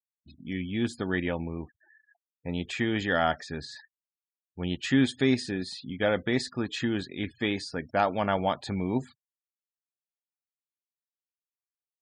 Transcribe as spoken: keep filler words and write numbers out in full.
you use the radial move and you choose your axis. When you choose faces, you got to basically choose a face like that one I want to move.